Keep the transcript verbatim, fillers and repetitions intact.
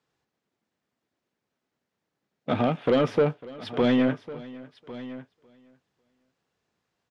Aham, França, Espanha, Espanha, Espanha.